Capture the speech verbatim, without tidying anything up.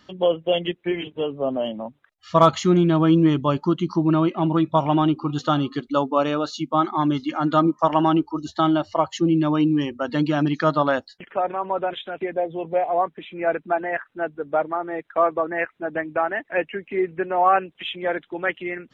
بازدەنگی پێویست دەزانینەوە فراکسیۆنی نەوەی نوێ بایکۆتی کوبوونەوەی ئەمڕۆی پەرلەمانی کوردستانی کرد لەو بارەیەوە سیبان ئامێدی ئەندامی پەرلەمانی کوردستان لە فراکسیۆنی نەوەی نوێ بە دەنگی ئەمریکا دەڵێت کارنامە دانیشتنەتیەدا زۆربەی ئەوان پیشنیارتمە نەیەخستنە بەرنامەیە کار بەو نەیەخستنە دەنگدانێ چونکی دنەوان پیشنیارت کۆمەکین